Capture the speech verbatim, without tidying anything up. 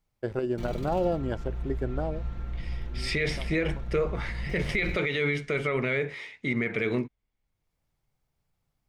es rellenar nada, ni hacer clic en nada. Sí es cierto, es cierto que yo he visto eso alguna vez y me pregunto